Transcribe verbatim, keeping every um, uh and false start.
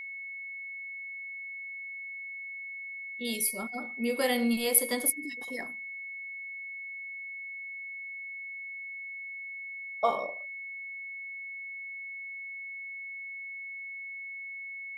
Isso, aham. Mil Guarani é setenta centavos de real. Ó,